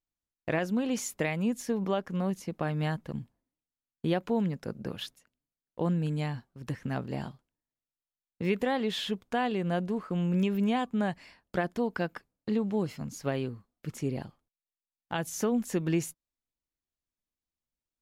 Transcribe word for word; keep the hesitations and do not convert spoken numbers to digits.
Размылись страницы в блокноте помятом. Я помню тот дождь. Он меня вдохновлял. Ветра лишь шептали над ухом невнятно про то, как любовь он свою потерял. От солнца блестит